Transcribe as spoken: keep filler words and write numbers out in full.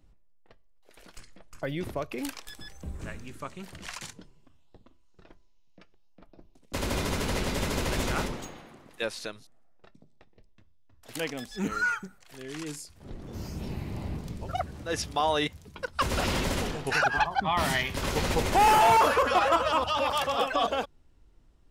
Are you fucking? Is that you fucking? Nice shot. Yes, Tim. Just making him scared. There he is. Oh, nice molly. Oh, all right.